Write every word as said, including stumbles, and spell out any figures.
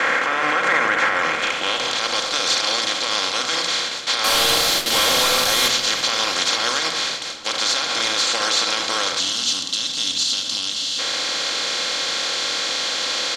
Plan on living in retirement. Well, how about this? How long do you plan on living? How, well, what age do you plan on retiring? What does that mean as far as the number of years or decades that might...